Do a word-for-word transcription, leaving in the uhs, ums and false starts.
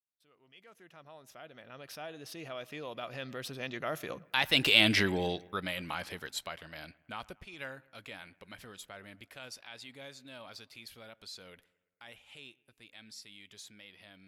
So when we go through Tom Holland's Spider-Man, I'm excited to see how I feel about him versus Andrew Garfield. I think Andrew will remain my favorite Spider-Man. Not the Peter, again, but my favorite Spider-Man because, as you guys know, as a tease for that episode, I hate that the M C U just made him